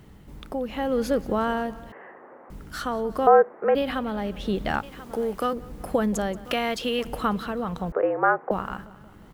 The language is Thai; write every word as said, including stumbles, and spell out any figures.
กูแค่รู้สึกว่าเขาก็ไม่ได้ทำอะไรผิดอ่ะกูก็ควรจะแก้ที่ความคาดหวังของตัวเองมากกว่า